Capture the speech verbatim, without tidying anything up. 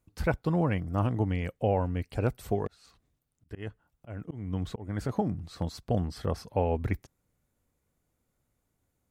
trettonåring när han går med i Army Cadet Force. Det är en ungdomsorganisation som sponsras av Britt